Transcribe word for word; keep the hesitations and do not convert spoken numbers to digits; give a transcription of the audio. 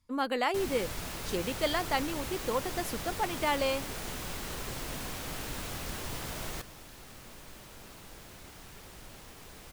மகளா இது? செடிக்கெல்லாம் தண்ணி ஊத்தி தோட்டத்தை சுத்தம் பண்ணிட்டாளே!